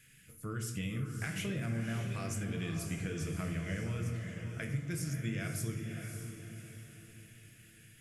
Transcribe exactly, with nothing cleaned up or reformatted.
First game? Actually, I'm now positive it is because of how young I was. I think this is the absolute